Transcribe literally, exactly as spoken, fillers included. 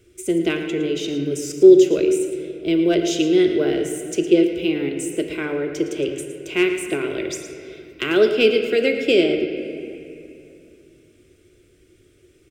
Indoctrination was school choice, and what she meant was to give parents the power to take tax dollars allocated for their kid